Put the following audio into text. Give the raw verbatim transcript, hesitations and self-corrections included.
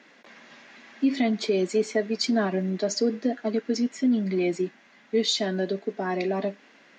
I francesi si avvicinarono da sud alle posizioni inglesi, riuscendo ad occupare l'area